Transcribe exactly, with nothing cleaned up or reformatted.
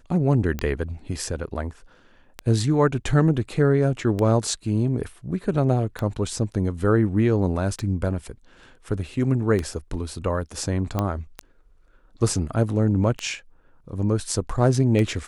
"I wonder, David," he said at length, "as you are determined to carry out your wild scheme, if we could not accomplish something of very real and lasting benefit for the human race of Pellucidar at the same time. Listen, I have learned much of a most surprising nature